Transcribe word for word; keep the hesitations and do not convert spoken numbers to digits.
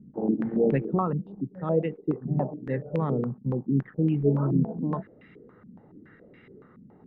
The college decided to add their plans for increasing the staff.